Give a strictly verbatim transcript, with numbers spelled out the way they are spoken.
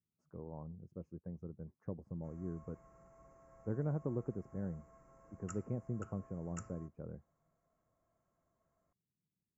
go on, especially things that have been troublesome all year. But they're going to have to look at this pairing because they can't seem to function alongside each other.